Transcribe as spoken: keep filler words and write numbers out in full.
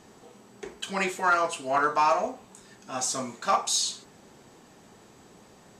twenty-four ounce water bottle, uh, some cups,